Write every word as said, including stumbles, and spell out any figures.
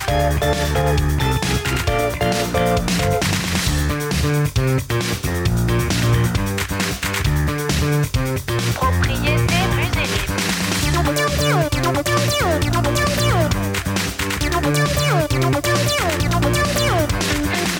Propriété musée libre.